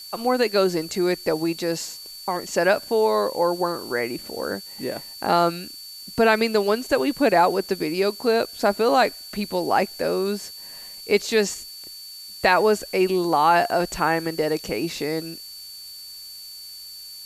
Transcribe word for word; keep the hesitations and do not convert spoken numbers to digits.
more that goes into it that we just aren't set up for or weren't ready for. Yeah. Um, but I mean, the ones that we put out with the video clips, I feel like people like those. It's just, that was a lot of time and dedication